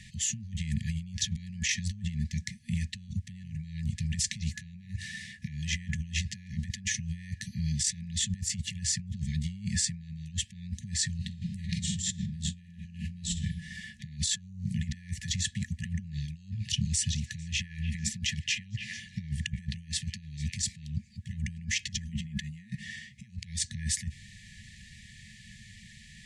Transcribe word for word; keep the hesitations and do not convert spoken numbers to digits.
osm hodin a jiný třeba jenom šest hodin, tak je to úplně normální. Tam vždycky říkáme, že je důležité, aby ten člověk sám na sobě cítil, jestli mu to vadí, jestli má málo spánku, jestli ho to nějakým způsobem omezuje nebo neomezuje. Jsou lidé, kteří spí opravdu málo, třeba se říká, že Winston Churchill v době druhé světové války spal opravdu jenom čtyři hodiny denně. Je otázka, jestli